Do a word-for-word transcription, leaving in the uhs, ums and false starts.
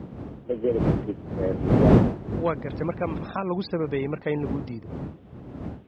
waa gartay marka maxaa lagu sababeeyay marka in lagu diido